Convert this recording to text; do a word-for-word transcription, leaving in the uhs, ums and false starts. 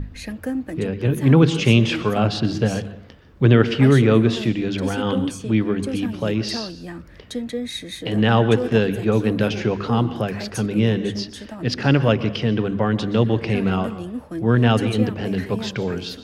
Yeah, you know, you know what's changed for us is that when there were fewer yoga studios around, we were the place. And now with the yoga industrial complex coming in, it's it's kind of like akin to when Barnes and Noble came out. We're now the independent bookstores.